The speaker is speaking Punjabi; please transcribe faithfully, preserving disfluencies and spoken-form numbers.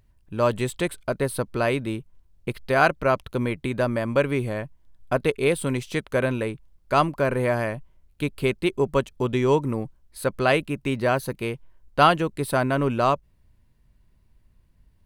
ਲੌਜਿਸਟਿਕਸ ਅਤੇ ਸਪਲਾਈ ਦੀ ਇਖ਼ਤਿਆਰ ਪ੍ਰਾਪਤ ਕਮੇਟੀ ਦਾ ਮੈਂਬਰ ਵੀ ਹੈ ਅਤੇ ਇਹ ਸੁਨਿਸ਼ਚਿਤ ਕਰਨ ਲਈ ਕੰਮ ਕਰ ਰਿਹਾ ਹੈ ਕਿ ਖੇਤੀ ਉਪਜ ਉਦਯੋਗ ਨੂੰ ਸਪਲਾਈ ਕੀਤੀ ਜਾ ਸਕੇ ਤਾਂ ਜੋ ਕਿਸਾਨਾਂ ਨੂੰ ਲਾਭ